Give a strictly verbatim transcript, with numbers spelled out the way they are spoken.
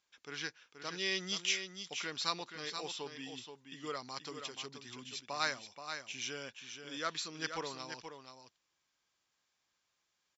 Pretože tam nie je nič, nie je nič okrem samotnej, okrem samotnej osoby, osoby Igora Matoviča, čo by tých ľudí spájalo. Čiže, Čiže ja by som neporovnával. neporovnával